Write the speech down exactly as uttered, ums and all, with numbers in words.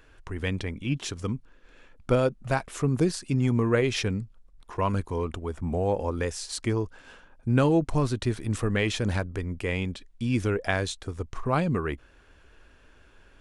preventing each of them, but that from this enumeration, chronicled with more or less skill, no positive information had been gained either as to the primary